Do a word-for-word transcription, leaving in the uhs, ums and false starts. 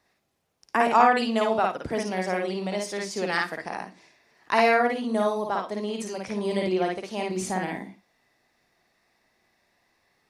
I already know about the prisoners our lead ministers to in Africa. I already know about the needs in the community like the Canby Center.